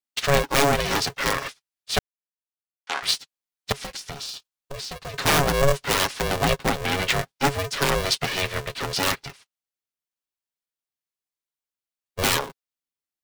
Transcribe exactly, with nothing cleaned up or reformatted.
Trent already has a path. So first, to fix this, we simply call remove path from the waypoint manager every time this behavior becomes active. Now,